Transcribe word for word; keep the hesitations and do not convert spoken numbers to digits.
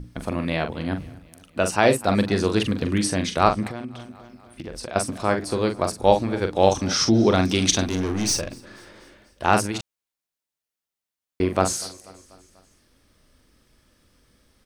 einfach nur näher bringe. Das heißt, damit ihr so richtig mit dem Resellen starten könnt, wieder zur ersten Frage zurück, was brauchen wir? Wir brauchen einen Schuh oder einen Gegenstand, den wir resellen. Da ist wichtig, was